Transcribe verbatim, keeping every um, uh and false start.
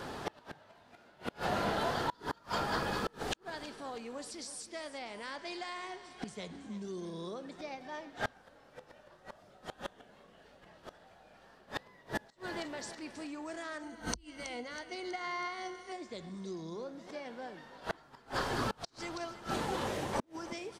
Ready for you a sister then, are they, love? He said, no, my devil. Well, they must be for you a auntie then, are they, love? He said, no, my devil. She said, well, who are they